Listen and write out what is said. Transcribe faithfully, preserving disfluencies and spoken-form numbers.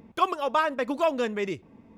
ก็มึงเอาบ้านไปกูก็เอาเงินไปดิ